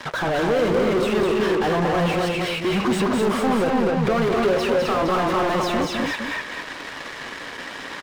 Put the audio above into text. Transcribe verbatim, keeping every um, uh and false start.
travailler et suivre à l'endroit juste. Et du coup, se confondent dans l'éducation, dans la formation.